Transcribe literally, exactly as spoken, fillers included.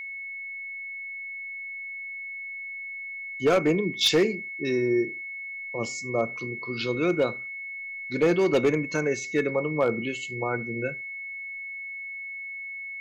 Ya benim şey e, aslında aklımı kurcalıyor da Güneydoğu'da benim bir tane eski elemanım var biliyorsun Mardin'de.